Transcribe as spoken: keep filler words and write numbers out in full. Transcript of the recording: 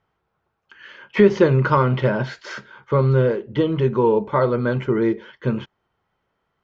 Trithin contests from the Dindigul parliamentary constituency.